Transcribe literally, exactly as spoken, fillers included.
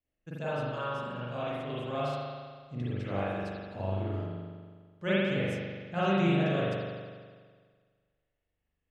A thousand miles and a body full of rust into a drive that's all your own. Brake kits, L E D headlights,